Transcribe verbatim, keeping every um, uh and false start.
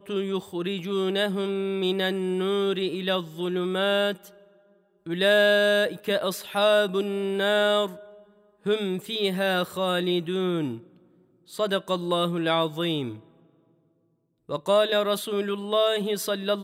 يخرجونهم من النور إلى الظلمات أولئك أصحاب النار هم فيها خالدون. صدق الله العظيم. وقال رسول الله صلى